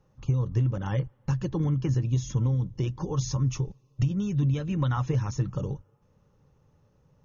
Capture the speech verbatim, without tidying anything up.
आंखें और दिल बनाए ताकि तुम उनके जरिए सुनो, देखो और समझो, दीनी दुनियावी मुनाफे हासिल करो।